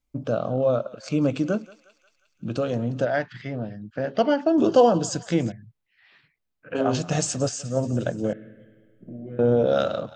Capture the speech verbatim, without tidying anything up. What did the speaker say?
انت هو خيمه كده، بتوع يعني انت قاعد في خيمه يعني، ف- طبعا فندق طبعا بس في خيمه يعني، عشان تحس بس برضه بالاجواء.